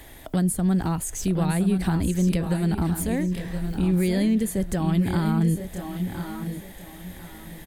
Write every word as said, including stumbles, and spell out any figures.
when someone asks you why, you can't even give them an answer. You really need to sit down and